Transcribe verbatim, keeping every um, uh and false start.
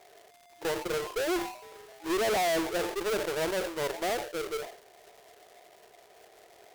control C, mira la, el archivo del programa normal, el,